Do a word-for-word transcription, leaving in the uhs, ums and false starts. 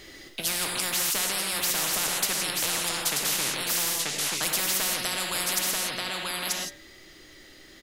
You're, you're setting yourself up to be able to choose. Like you're setting that awareness, setting that awareness.